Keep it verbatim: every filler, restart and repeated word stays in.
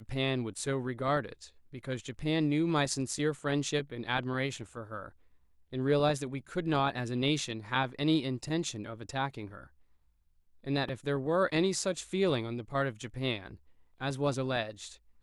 Japan would so regard it, because Japan knew my sincere friendship and admiration for her, and realized that we could not, as a nation, have any intention of attacking her, and that if there were any such feeling on the part of Japan, as was alleged,